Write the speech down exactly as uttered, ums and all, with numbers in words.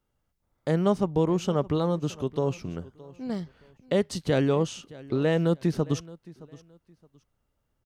ενώ θα μπορούσαν απλά να τους σκοτώσουν. Ναι. Έτσι κι αλλιώς λένε ότι θα τους